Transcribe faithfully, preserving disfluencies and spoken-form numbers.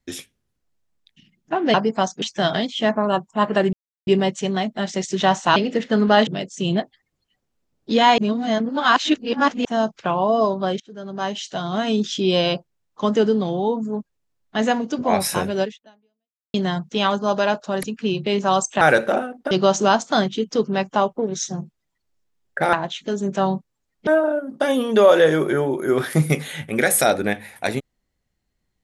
Também, sabe, faço bastante. A faculdade, faculdade de biomedicina, né? Não sei se tu já sabe, estou estudando bastante medicina. E aí, eu ando, não acho que essa prova, estudando bastante, é conteúdo novo. Mas é muito bom, sabe? Eu Massa. adoro estudar biomedicina. Tem aulas de laboratórios incríveis, aulas práticas. Cara, tá, tá, Eu gosto bastante. E tu, como é que tá o curso? cara, Práticas, então. tá indo, olha, eu, eu, eu... É engraçado, né? A gente